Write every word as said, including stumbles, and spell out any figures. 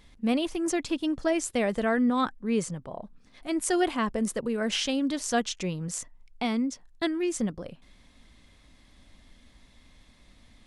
Many things are taking place there that are not reasonable, and so it happens that we are ashamed of such dreams, and unreasonably.